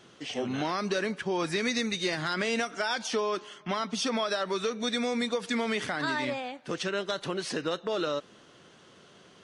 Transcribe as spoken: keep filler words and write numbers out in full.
خب ما هم داریم توضیح میدیم دیگه. همه اینا قطع شد، ما هم پیش مادر بزرگ بودیم و میگفتیم و میخندیدیم. آره. تو چرا انقدر تون صدات بالا؟